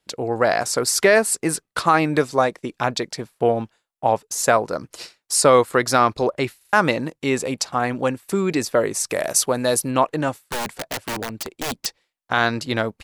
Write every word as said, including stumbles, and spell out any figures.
or rare. So scarce is kind of like the adjective form of seldom. So, for example, a famine is a time when food is very scarce, when there's not enough food for everyone to eat. And, you know,